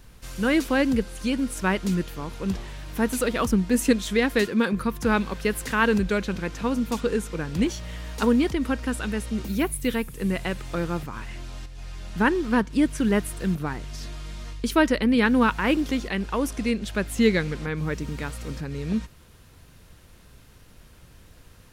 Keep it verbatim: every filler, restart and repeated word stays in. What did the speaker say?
Neue Folgen gibt's jeden zweiten Mittwoch und falls es euch auch so ein bisschen schwerfällt, immer im Kopf zu haben, ob jetzt gerade eine Deutschland dreitausend Woche ist oder nicht, abonniert den Podcast am besten jetzt direkt in der App eurer Wahl. Wann wart ihr zuletzt im Wald? Ich wollte Ende Januar eigentlich einen ausgedehnten Spaziergang mit meinem heutigen Gast unternehmen.